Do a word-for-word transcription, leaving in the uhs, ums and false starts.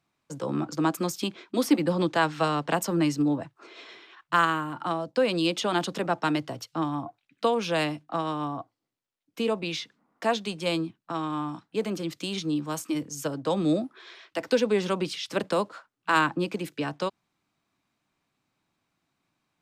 z, dom- z domácnosti musí byť dohodnutá v pracovnej zmluve. A uh, to je niečo, na čo treba pamätať. Uh, to, že uh, ty robíš každý deň, uh, jeden deň v týždni vlastne z domu, tak to, že budeš robiť štvrtok a niekedy v piatok,